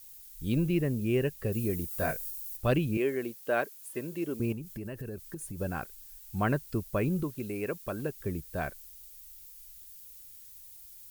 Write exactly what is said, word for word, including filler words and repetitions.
இந்திரன் ஏறக் கரியளித்தார் பரியேழளித்தார் செந்திருமேனி தினகரற்கு சிவனார் மணத்துப் பைந்துகிலேறப் பல்லக்களித்தார்.